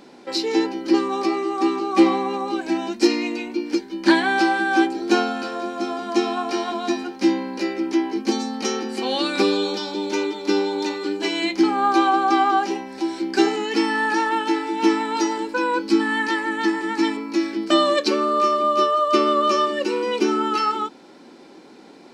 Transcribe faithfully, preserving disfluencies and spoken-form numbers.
Chip loyalty and love, for only God could ever plan the joining of